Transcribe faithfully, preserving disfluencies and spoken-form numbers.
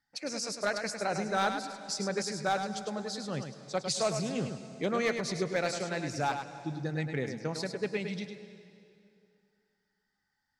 Essas práticas trazem dados, em cima desses dados a gente toma decisões. Só que sozinho eu não ia conseguir operacionalizar tudo dentro da empresa. Então eu sempre dependi de